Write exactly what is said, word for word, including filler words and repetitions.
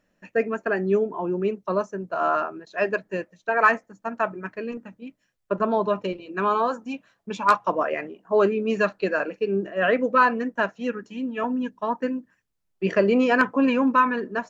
تحتاج مثلا يوم او يومين خلاص انت مش قادر تشتغل، عايز تستمتع بالمكان اللي انت فيه، فده موضوع تاني. انما انا قصدي مش عقبه، يعني هو ليه ميزه في كده، لكن عيبه بقى ان انت في روتين يومي قاتل بيخليني انا كل يوم بعمل نفس